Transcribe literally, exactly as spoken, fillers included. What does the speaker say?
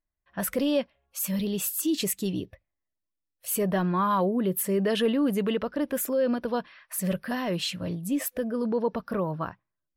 а скорее сюрреалистический вид. Все дома, улицы и даже люди были покрыты слоем этого сверкающего льдисто-голубого покрова.